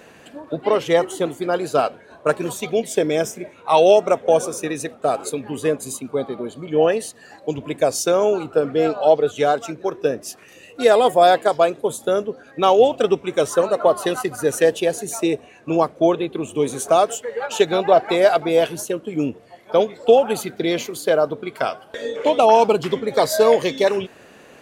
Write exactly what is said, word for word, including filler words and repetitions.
o projeto sendo finalizado, para que no segundo semestre a obra possa ser executada. São duzentos e cinquenta e dois milhões, com duplicação e também obras de arte importantes. E ela vai acabar encostando na outra duplicação da quatrocentos e dezessete S C, num acordo entre os dois estados, chegando até a B R cento e um. Então, todo esse trecho será duplicado. Toda obra de duplicação requer um